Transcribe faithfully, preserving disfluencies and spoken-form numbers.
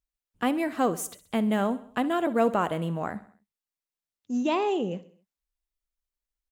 I'm your host, and no, I'm not a robot anymore. Yay!